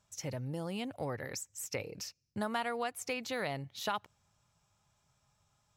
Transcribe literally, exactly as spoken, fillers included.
hit a million orders stage. No matter what stage you're in, shop